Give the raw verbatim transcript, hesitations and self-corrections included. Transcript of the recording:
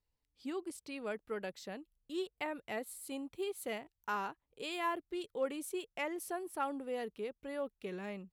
Hugh Stewart production, E M S सिन्थी सए आ A R P Odissi L सन साउंडवेयर के प्रयोग कयलनि।